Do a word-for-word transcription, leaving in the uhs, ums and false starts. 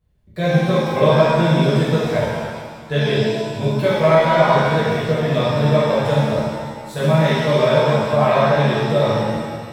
ଏକାଧିକ ଖଳବାଦ୍ୟ ନିୟୋଜିତ ଥାଏ, ତେବେ ମୁଖ୍ୟ କଳାକାର ଆଉଥରେ ଗୀତଟି ନ ଧରିବା ପର୍ଯ୍ୟନ୍ତ ସେମାନେ ଏକ ଲୟବଦ୍ଧ ଆଳାପରେ ଲିପ୍ତ ରହନ୍ତି।